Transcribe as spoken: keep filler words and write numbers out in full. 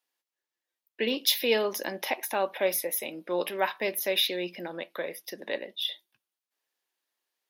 Bleach fields and textile processing brought rapid socio-economic growth to the village.